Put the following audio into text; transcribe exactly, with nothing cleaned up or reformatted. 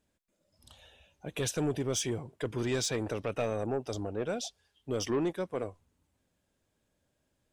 Aquesta motivació, que podria ser interpretada de moltes maneres, no és l'única, però.